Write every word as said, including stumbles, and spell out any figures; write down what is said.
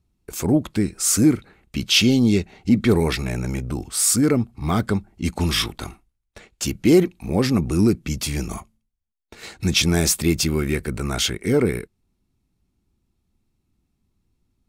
Фрукты, сыр, печенье и пирожное на меду с сыром, маком и кунжутом. Теперь можно было пить вино. Начиная с третьего века до нашей эры